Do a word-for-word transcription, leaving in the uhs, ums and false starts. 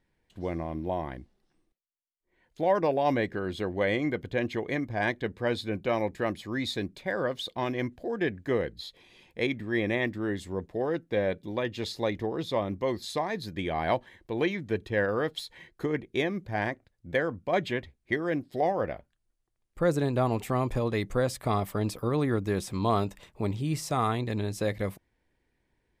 went online. Florida lawmakers are weighing the potential impact of President Donald Trump's recent tariffs on imported goods. Adrian Andrews reports that legislators on both sides of the aisle believe the tariffs could impact their budget here in Florida. President Donald Trump held a press conference earlier this month when he signed an executive